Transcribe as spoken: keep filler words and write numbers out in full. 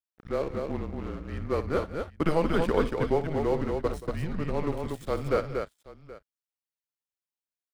lære hvordan vinverd er. Og det handler ikke alltid bare om å lage det beste vin, men det handler om å selge